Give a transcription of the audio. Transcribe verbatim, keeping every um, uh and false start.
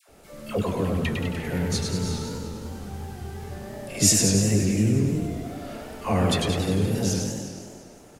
According to the appearances, he said that you are to live as